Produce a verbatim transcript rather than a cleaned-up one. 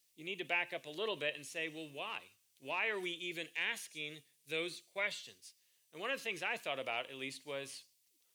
you need to back up a little bit and say, well, why? Why are we even asking those questions? And one of the things I thought about, at least, was,